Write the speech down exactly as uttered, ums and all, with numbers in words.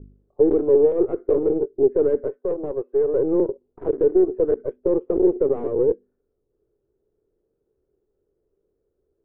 أول موال أكثر من من سبعة أشهر ما بصير، لأنه حددوا له سبعة أشهر سموه تبعوي.